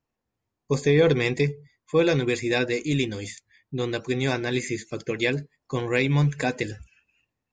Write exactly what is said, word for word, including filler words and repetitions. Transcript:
Posteriormente, fue a la Universidad de Illinois, donde aprendió análisis factorial con Raymond Cattell.